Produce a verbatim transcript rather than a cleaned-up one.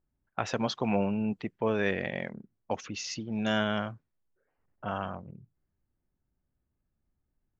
Hacemos como un tipo de oficina,